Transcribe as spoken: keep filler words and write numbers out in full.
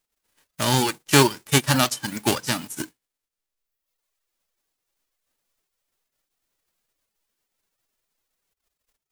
然后就可以看到成果这样子。